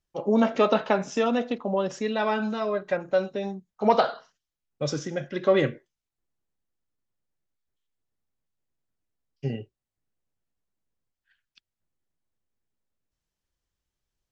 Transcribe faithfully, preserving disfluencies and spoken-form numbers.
unas que otras canciones que como decir la banda o el cantante en- como tal. No sé si me explico bien. Sí.